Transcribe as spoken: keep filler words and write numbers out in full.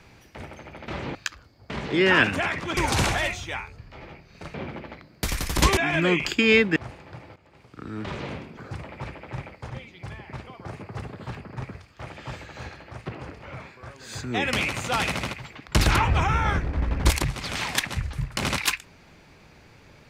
Yeah. Headshot. No kid. Uh. So. Enemy in sight. I'm hurt.